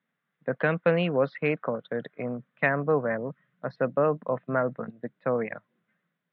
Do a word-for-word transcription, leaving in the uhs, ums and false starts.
The company was headquartered in Camberwell, a suburb of Melbourne, Victoria.